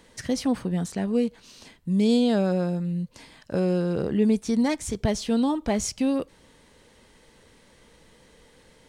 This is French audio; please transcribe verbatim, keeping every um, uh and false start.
discrétion, il faut bien se l'avouer. Mais euh, euh, le métier de nègre, c'est passionnant parce que